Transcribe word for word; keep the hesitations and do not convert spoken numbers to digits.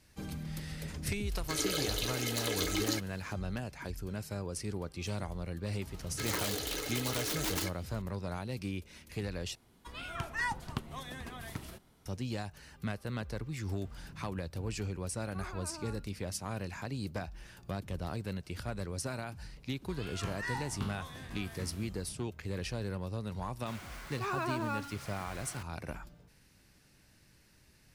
في تفاصيل أخبارنا والبداية من الحمامات، حيث نفى وزير التجارة عمر الباهي في تصريح لمراسلة وزارة فام روضة العلاقي خلال اقتصادية ما تم ترويجه حول توجه الوزارة نحو الزيادة في أسعار الحليب، وأكد أيضا اتخاذ الوزارة لكل الإجراءات اللازمة لتزويد السوق خلال شهر رمضان المعظم للحد من ارتفاع الأسعار.